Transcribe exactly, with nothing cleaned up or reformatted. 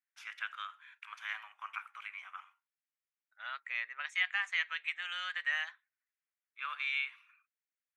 Saya jaga teman saya yang kontraktor ini ya bang. Oke, terima kasih ya kak, saya pergi dulu, dadah. Yoi.